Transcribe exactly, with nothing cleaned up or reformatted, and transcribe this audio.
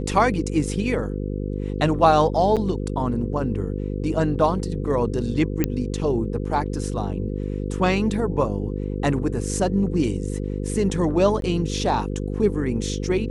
Target is here!" And while all looked on in wonder, the undaunted girl deliberately towed the practice line, twanged her bow, and with a sudden whiz, sent her well-aimed shaft quivering straight